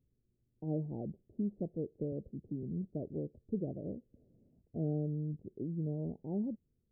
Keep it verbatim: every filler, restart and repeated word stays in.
I had two separate therapy teams that worked together. And, you know, I had